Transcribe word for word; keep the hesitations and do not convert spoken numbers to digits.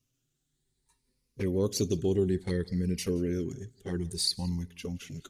It works at the Butterley Park Miniature Railway, part of the Swanwick Junction